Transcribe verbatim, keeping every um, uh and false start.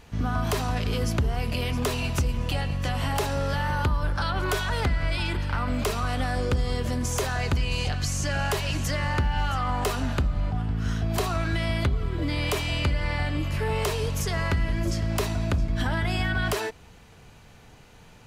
My heart is begging me to get the hell out of my head. I'm gonna live inside the upside down for a minute and pretend, honey, I'm a